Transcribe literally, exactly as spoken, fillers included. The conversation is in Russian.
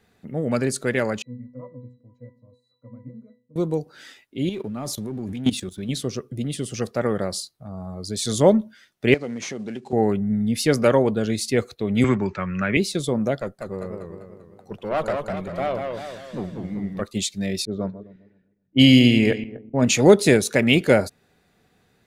Ну, у мадридского Реала очевидно травма, то есть, получается, у нас Камавинга выбыл, и у нас выбыл Винисиус. Винисиус уже, Винисиус уже второй раз а, за сезон, при этом еще далеко не все здоровы, даже из тех, кто не выбыл там на весь сезон, да, как, как Куртуа, как Милитао, ну, практически на весь сезон. И у Анчелотти скамейка